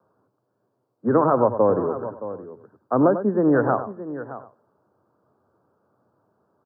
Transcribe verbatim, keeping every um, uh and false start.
You don't have authority over him. Unless he's in your house.